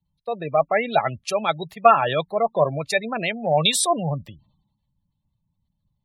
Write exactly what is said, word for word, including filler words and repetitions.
ତ ଦେବା ପାଇଁ ଲାଞ୍ଚ ମାଗୁଥିବା ଆୟକର କର୍ମଚାରୀମାନେ ମଣିଷ ନୁହନ୍ତି।